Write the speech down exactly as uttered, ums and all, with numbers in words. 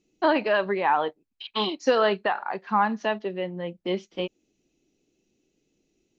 like a reality. So like the concept of in like this day